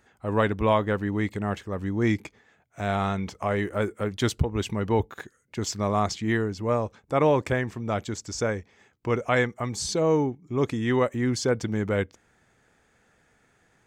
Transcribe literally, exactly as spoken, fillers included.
I write a blog every week, an article every week, and I, I, I just published my book just in the last year as well. That all came from that, just to say. But I am I'm so lucky. You you said to me about